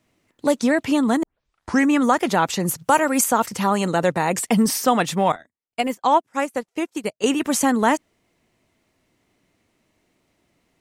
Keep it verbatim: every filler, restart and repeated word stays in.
Like European linen, premium luggage options, buttery soft Italian leather bags, and so much more. And it's all priced at fifty to eighty percent less.